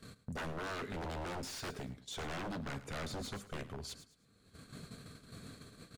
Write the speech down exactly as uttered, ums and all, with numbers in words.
They were in an immense city, surrounded by thousands of people.